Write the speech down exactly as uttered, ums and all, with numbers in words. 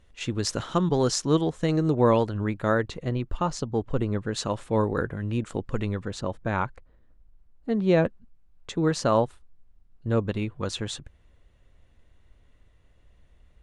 She was the humblest little thing in the world in regard to any possible putting of herself forward or needful putting of herself back, and yet, to herself, nobody was her superior.